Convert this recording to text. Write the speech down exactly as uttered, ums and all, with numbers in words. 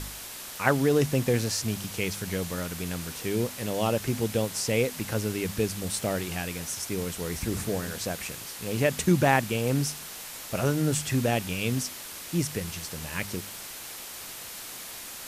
I really think there's a sneaky case for Joe Burrow to be number two, and a lot of people don't say it because of the abysmal start he had against the Steelers where he threw four interceptions. You know, he had two bad games, but other than those two bad games, he's been just immaculate.